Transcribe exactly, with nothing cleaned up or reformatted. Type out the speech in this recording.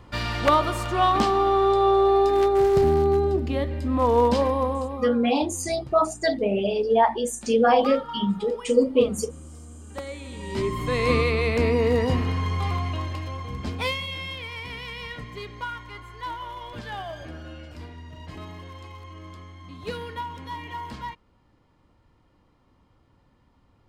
Well, the strong get more. The main sweep of the Bay Area is divided into two principal.